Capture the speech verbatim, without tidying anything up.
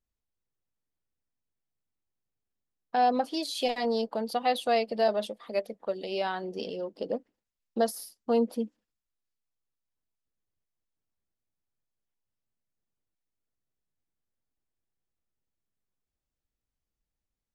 آه مفيش، يعني كنت صاحية شوية كده بشوف حاجات الكلية عندي ايه وكده. بس وانتي؟